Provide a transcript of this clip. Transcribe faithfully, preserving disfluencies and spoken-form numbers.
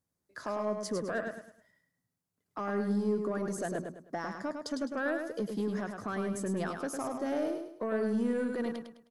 called to a birth. Are you going to send a backup to the birth if you have clients in the office all day? Or are you going to